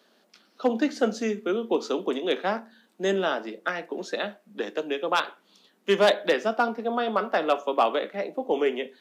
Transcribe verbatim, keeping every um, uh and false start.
không thích sân si với cái cuộc sống của những người khác, nên là gì ai cũng sẽ để tâm đến các bạn. Vì vậy, để gia tăng thêm cái may mắn, tài lộc và bảo vệ cái hạnh phúc của mình ấy,